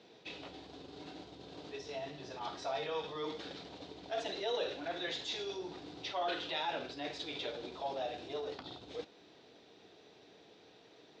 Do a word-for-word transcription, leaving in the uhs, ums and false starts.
This end is an oxidal group. That's an illet. Whenever there's two charged atoms next to each other, we call that an illet.